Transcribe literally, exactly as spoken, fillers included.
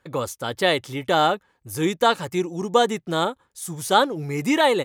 इगोस्ताच्या ऍथलीटाक जैताखातीर उर्बा दितना सुसान उमेदीर आयलें.